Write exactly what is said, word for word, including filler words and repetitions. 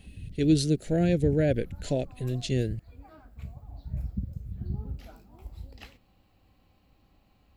It was the cry of a rabbit caught in a gin.